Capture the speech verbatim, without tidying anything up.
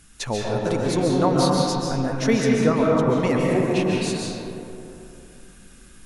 told her that it was all nonsense and that trees and gardens were mere foolishness.